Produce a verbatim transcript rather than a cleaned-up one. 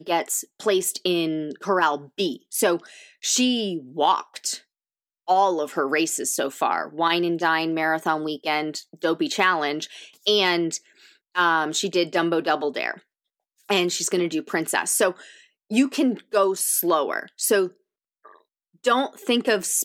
gets placed in Corral B. So she walked all of her races so far. Wine and Dine Marathon Weekend, Dopey Challenge, and um, she did Dumbo Double Dare. And she's going to do Princess. So you can go slower. So don't think of